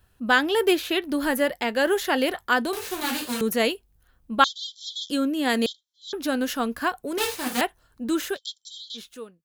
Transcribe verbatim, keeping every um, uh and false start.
বাংলাদেশের দুহাজার এগারো সালের আদমশুমারি অনুযায়ী বাগেরহাট ইউনিয়নের মোট জনসংখ্যা ঊনিশ হাজার দুশো একচল্লিশ জন।